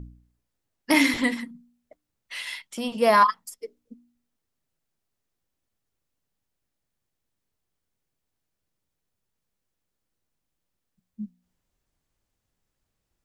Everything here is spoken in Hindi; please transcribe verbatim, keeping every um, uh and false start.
ठीक है आज।